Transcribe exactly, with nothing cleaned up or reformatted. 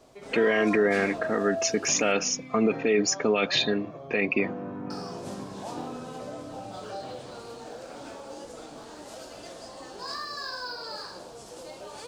Duran Duran covered Success on the Faves collection. Thank you.